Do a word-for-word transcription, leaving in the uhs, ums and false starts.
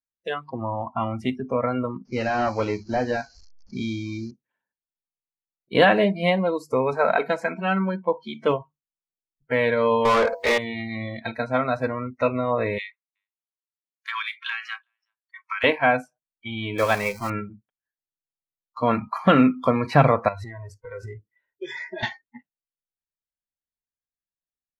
Era como a un sitio todo random y era voleibol playa y... Y dale, bien, me gustó, o sea, alcancé a entrenar muy poquito, pero eh, alcanzaron a hacer un torneo de, de voleibol playa en parejas y lo gané con, con, con, con muchas rotaciones, pero sí.